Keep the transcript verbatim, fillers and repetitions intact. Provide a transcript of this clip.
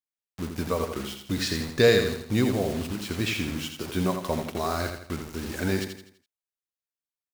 with developers. We see daily new homes which have issues that do not comply with the N H